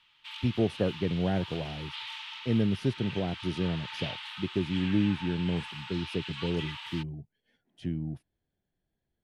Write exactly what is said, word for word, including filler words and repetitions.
people start getting radicalized, and then the system collapses in on itself because you lose your most basic ability to to